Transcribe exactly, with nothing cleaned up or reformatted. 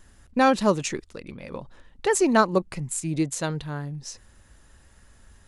Now tell the truth, Lady Mabel. Does he not look conceited sometimes?